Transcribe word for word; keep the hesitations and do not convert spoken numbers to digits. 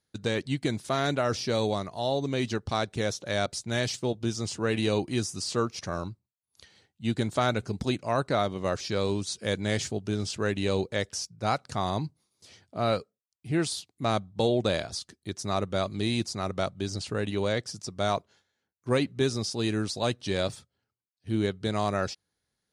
that you can find our show on all the major podcast apps. Nashville Business Radio is the search term. You can find a complete archive of our shows at nashville business radio x dot com. Uh, here's my bold ask. It's not about me. It's not about Business Radio X. It's about great business leaders like Jeff who have been on our show.